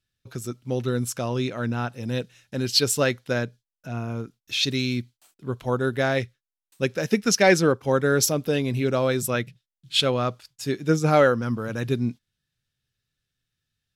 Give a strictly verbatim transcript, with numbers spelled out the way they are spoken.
because Mulder and Scully are not in it. And it's just like that uh, shitty reporter guy. Like, I think this guy's a reporter or something. And he would always like show up to, this is how I remember it. I didn't,